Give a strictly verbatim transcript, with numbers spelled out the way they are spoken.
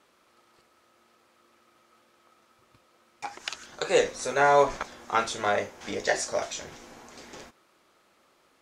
Okay, so now onto my V H S collection.